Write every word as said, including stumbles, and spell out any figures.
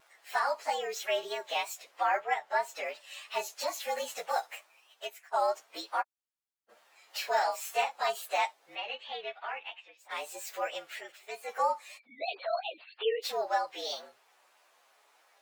Foul Players radio guest Barbara Bustard has just released a book. It's called The Art twelve Step-by-Step Meditative Art Exercises for Improved Physical, Mental, and Spiritual Well-Being.